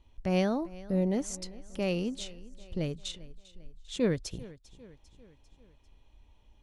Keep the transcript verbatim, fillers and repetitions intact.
bail, earnest, gage, pledge, surety.